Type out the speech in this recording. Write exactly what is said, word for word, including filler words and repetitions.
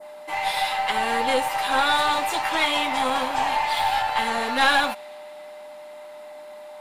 and it's come to claim her, and I've